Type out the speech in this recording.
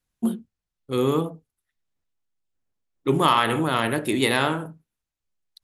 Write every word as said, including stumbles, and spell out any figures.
Ừ, đúng rồi, đúng rồi, nó kiểu vậy đó.